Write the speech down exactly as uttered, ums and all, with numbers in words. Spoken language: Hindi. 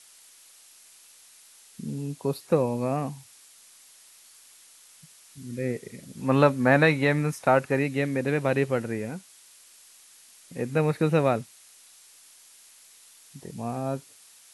हम्म, कुछ तो होगा। अरे मतलब मैंने गेम स्टार्ट करी, गेम मेरे पे भारी पड़ रही है। इतना मुश्किल सवाल। दिमाग।